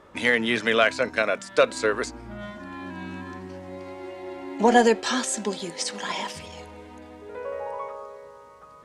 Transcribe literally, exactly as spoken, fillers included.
Hearing use me like some kind of stud service. What other possible use would I have for you?